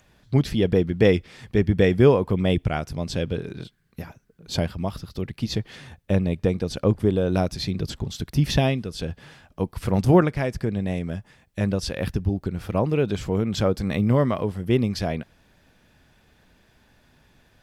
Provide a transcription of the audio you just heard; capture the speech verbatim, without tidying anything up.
Moet via B B B. B B B wil ook wel meepraten, want ze hebben, ja, zijn gemachtigd door de kiezer. En ik denk dat ze ook willen laten zien dat ze constructief zijn, dat ze ook verantwoordelijkheid kunnen nemen en dat ze echt de boel kunnen veranderen. Dus voor hun zou het een enorme overwinning zijn.